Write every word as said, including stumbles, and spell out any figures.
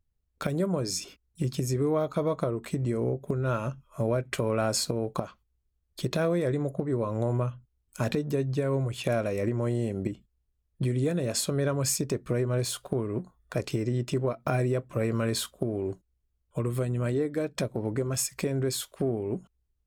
Kanyomozi ye kizibe wa Kabaka Lukidi owookuna owa Ttoola asooka. Kitaawe yali mukubi wa ngoma ate jjajjaawe omukyala yali muyimbi. Juliana yasomera mu City Primary School kati eriyitibwa Aria Primary School. Oluvannyuma yeegatta ku Bugema Secondary School